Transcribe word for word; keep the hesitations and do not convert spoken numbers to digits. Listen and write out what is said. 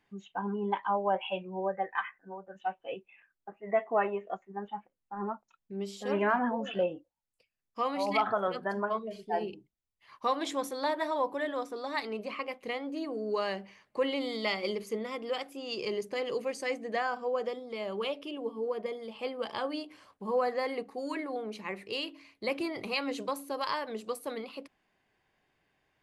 مش فاهمين، لا هو الحلو، هو ده الاحسن، هو ده مش عارفه ايه، اصل ده كويس، اصل ده مش عارفه إيه، فاهمه؟ مش طب يا شرط. جماعه ما هو مش هو لايق. هو مش هو لاقي بقى خلاص ده بالظبط، هو المايند سيت مش لاقي. بتاعتهم. هو مش واصل لها ده، هو كل اللي واصل لها ان دي حاجه ترندي، وكل ال- اللي في سنها دلوقتي الستايل الاوفر سايزد ده هو ده اللي واكل، وهو ده اللي حلو قوي، وهو ده اللي كول ومش عارف ايه. لكن هي مش باصه بقى، مش باصه من ناحيه